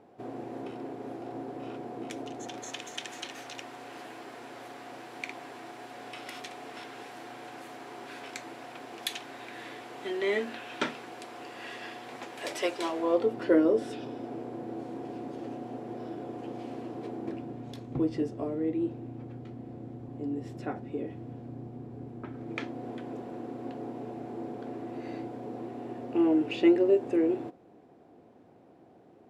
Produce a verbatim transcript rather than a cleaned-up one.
And then I take my World of Curls, which is already in this top here. Um, shingle it through.